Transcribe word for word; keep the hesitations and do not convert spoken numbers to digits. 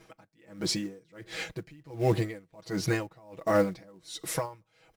at the embassy is, right? The people working in what is now called Ireland House from